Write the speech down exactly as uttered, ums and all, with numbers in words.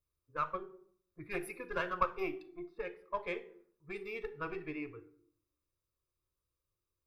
Example, if you execute the line number eight, it checks, okay, we need Naveen variable.